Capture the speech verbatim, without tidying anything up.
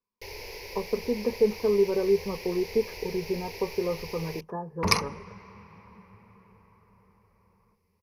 El partit defensa el liberalisme polític originat pel filòsof americà John Locke.